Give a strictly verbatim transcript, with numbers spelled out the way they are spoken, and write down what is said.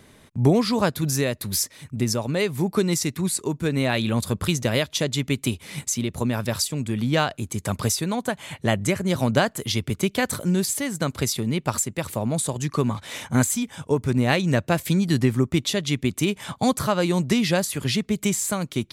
Bonjour à toutes et à tous. Désormais, vous connaissez tous OpenAI, l'entreprise derrière ChatGPT. Si les premières versions de l'I A étaient impressionnantes, la dernière en date, G P T quatre, ne cesse d'impressionner par ses performances hors du commun. Ainsi, OpenAI n'a pas fini de développer ChatGPT en travaillant déjà sur G P T cinq